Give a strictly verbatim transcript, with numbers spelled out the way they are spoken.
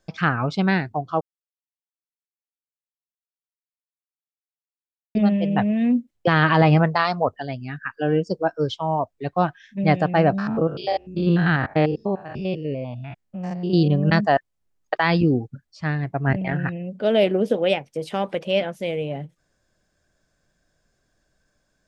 ขาวใช่ไหมของเขาอืที่มันเป็นแบบมปลาอะไรเงี้ยมันได้หมดอะไรเงี้ยค่ะเรารู้สึกว่าเออชอบแล้วก็อือยากจะไปแบบขับรถมเล่นดีอาหารไปทั่วประเทศเลยอะไรเงี้ยอืปีหนึ่งน่าจะมจะได้อยู่ใช่ประมาอืมณเนี้ยค่ะก็เลยรู้สึกว่าอยากจะชอบประเทศออสเตรเลีย